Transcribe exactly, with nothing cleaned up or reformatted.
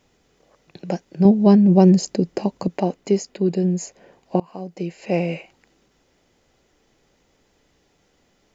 but no one wants to talk about these students or how they fare